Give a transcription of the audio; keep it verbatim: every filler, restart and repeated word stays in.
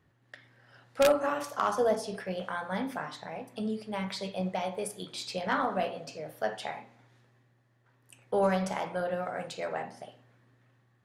Prograph also lets you create online flashcards, and you can actually embed this H T M L right into your flip chart, or into Edmodo, or into your website.